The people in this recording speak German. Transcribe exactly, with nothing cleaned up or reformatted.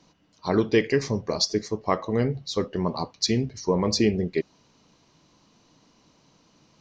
Aludeckel von Plastikverpackungen sollte man abziehen, bevor man sie in den Geldbeutel steckt.